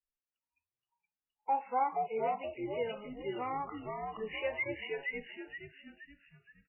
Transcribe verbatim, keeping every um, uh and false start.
Enfin, j'ai l'habitude de me rendre, de chercher, chercher, chercher, chercher, chercher.